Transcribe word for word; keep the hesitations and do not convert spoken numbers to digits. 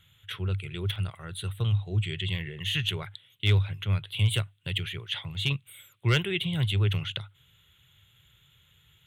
除了给刘畅的儿子封侯爵这件人事之外，也有很重要的天象，那就是有长辛。古人对于天象极为重视的。